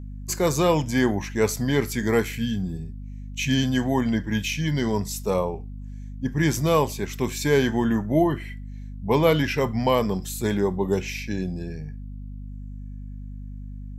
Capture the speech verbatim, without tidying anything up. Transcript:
Сказал девушке о смерти графини, чьей невольной причиной он стал, и признался, что вся его любовь была лишь обманом с целью обогащения.